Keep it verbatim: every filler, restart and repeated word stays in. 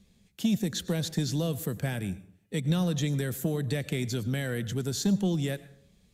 Keith expressed his love for Patty, acknowledging their four decades of marriage with a simple yet